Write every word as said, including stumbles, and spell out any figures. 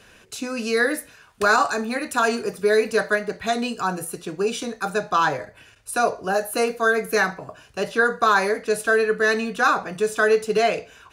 Two years, well, I'm here to tell you it's very different depending on the situation of the buyer. So let's say, for example, that your buyer just started a brand new job and just started today.